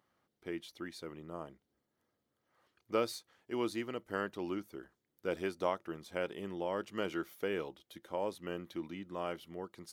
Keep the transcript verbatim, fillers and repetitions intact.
page three seventy-nine. Thus, it was even apparent to Luther that his doctrines had in large measure failed to cause men to lead lives more consistent